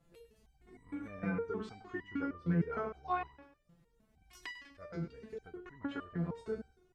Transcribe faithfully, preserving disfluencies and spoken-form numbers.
And there was some creature that was made out of lime that I would make it, but pretty much everything else did.